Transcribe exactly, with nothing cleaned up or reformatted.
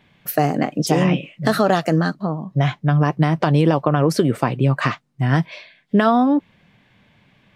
แฟนนะจริงๆถ้าเขารักกันมากพอนะน้องรัตนะตอนนี้เรากำลังรู้สึกอยู่ฝ่ายเดียวค่ะนะน้อง